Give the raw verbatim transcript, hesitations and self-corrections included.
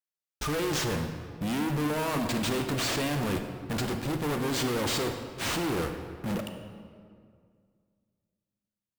Praise him. You belong to Jacob's family and to the people of Israel, so fear and